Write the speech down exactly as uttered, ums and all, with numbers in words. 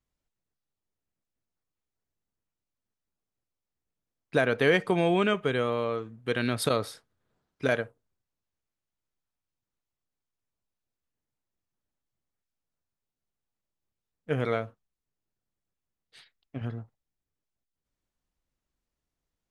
Claro, te ves como uno, pero, pero no sos. Claro. Es verdad, es verdad.